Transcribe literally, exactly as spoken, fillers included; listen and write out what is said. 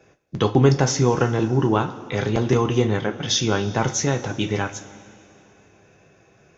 Dokumentazio horren helburua herrialde horien errepresioa indartzea eta bideratzea.